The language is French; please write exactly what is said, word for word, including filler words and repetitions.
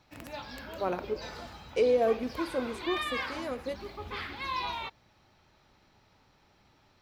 Voilà. Et euh, du coup, son discours, c'était en fait